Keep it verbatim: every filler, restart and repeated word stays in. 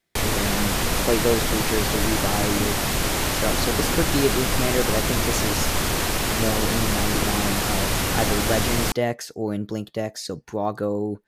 play those features, the revalue stuff. So this could be a blue commander, but I think this is more in the line of either Legends decks or in Blink decks. So Brago,